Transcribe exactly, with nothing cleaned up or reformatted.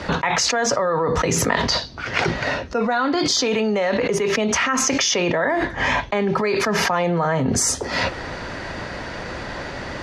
extras or a replacement. The rounded shading nib is a fantastic shader and great for fine lines.